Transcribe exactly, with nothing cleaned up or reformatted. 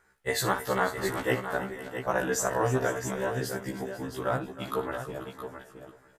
Es una zona predilecta para el desarrollo de actividades de tipo cultural y comercial.